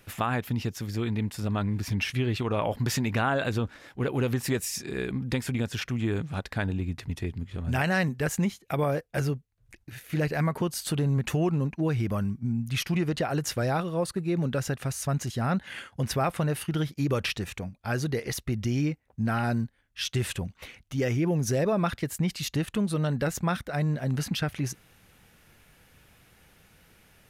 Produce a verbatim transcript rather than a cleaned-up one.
Wahrheit finde ich jetzt sowieso in dem Zusammenhang ein bisschen schwierig oder auch ein bisschen egal. Also oder oder willst du jetzt, äh, denkst du, die ganze Studie hat keine Legitimität möglicherweise? Nein, nein, das nicht. Aber also vielleicht einmal kurz zu den Methoden und Urhebern. Die Studie wird ja alle zwei Jahre rausgegeben und das seit fast zwanzig Jahren. Und zwar von der Friedrich-Ebert-Stiftung, also der S P D-nahen Stiftung. Die Erhebung selber macht jetzt nicht die Stiftung, sondern das macht ein, ein wissenschaftliches